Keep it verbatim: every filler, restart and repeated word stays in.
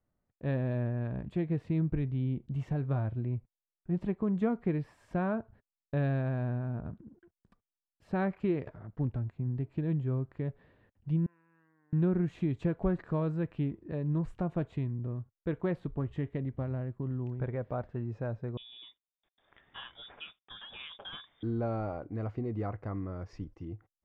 eh, cerca sempre di, di salvarli, mentre con Joker sa eh, sa che appunto anche in The Killing Joke di non riuscire, c'è qualcosa che eh, non sta facendo, per questo poi cerca di parlare con lui, perché è parte di sé, secondo La, nella fine di Arkham City